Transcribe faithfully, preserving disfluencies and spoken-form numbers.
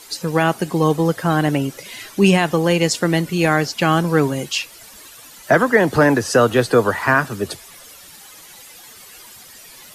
throughout the global economy. We have the latest from N P R's John Ruwitch. Evergrande planned to sell just over half of its